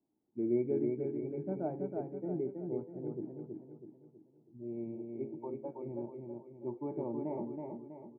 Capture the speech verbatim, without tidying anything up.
විවේක කිරීම නිසා කායික ක්‍රියාවෙන් ලෙස පවත්වන්න පුළුවන්. මේ ඒක පොඩ්ඩක් එහෙම ලොකුවට ඕනේ නැහැ.